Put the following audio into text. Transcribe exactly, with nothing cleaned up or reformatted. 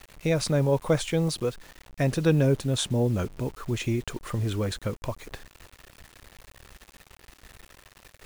He asked no more questions, but entered a note in a small notebook which he took from his waistcoat pocket.